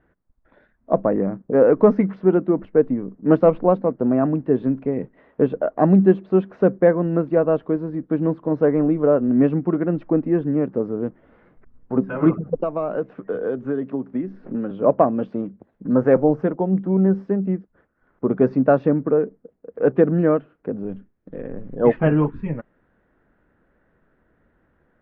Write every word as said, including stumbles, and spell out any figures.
Ah pá, yeah. Eu consigo perceber a tua perspectiva, mas sabes que lá está, também há muita gente que é. as- Há muitas pessoas que se apegam demasiado às coisas e depois não se conseguem livrar, mesmo por grandes quantias de dinheiro, estás a ver? Por, Isso é por isso verdade. eu estava a, def- a dizer aquilo que disse, mas opá, mas sim. Mas é bom ser como tu nesse sentido, porque assim estás sempre a, a ter melhor, quer dizer, é, é E o que. espero eu que sim, não é?